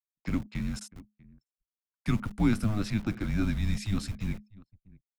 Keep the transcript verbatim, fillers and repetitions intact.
Creo que es, creo que puede estar en una cierta calidad de vida y sí o sí tiene